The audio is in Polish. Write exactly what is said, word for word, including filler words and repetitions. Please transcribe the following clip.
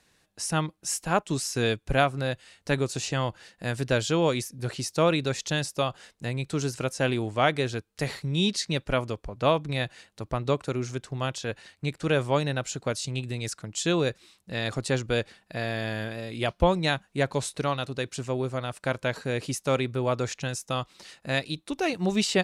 sam status prawny tego, co się wydarzyło i do historii dość często niektórzy zwracali uwagę, że technicznie prawdopodobnie, to pan doktor już wytłumaczy, niektóre wojny na przykład się nigdy nie skończyły, chociażby Japonia jako strona tutaj przywoływana w kartach historii była dość często i tutaj mówi się